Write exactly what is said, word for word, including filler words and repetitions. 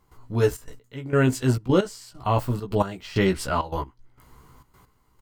with Ignorance is Bliss off of the Blank Shapes album.